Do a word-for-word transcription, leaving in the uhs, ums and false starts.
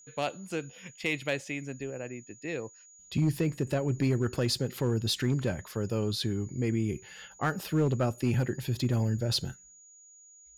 buttons and change my scenes and do what I need to do. Do you think that that would be a replacement for the Stream Deck for those who maybe aren't thrilled about the one hundred fifty dollars investment?